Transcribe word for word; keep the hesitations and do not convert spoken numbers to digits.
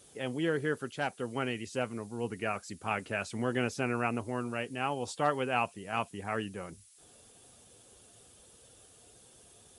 And we are here for chapter one eighty-seven of Rule the Galaxy podcast, and we're going to send it around the horn right now. We'll start with Alfie. Alfie, how are you doing?